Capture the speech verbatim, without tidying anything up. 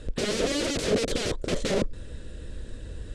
and I don't want to talk with him.